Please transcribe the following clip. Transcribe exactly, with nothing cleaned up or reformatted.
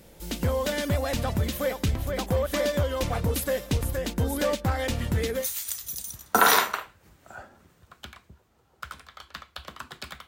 Yo reme ouais t'en privé. Ton côté yo yo pas posté. Pour yo paraît libéré.